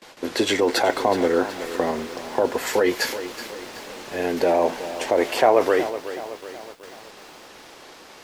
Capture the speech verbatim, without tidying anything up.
the digital tachometer from Harbor Freight, and I'll try to calibrate